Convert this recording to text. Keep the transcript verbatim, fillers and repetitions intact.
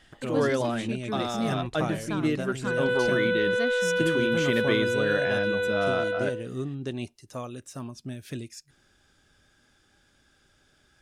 storyline, uh, undefeated versus overrated between Shayna Baszler and uh, under nittiotalet tillsammans med Felix.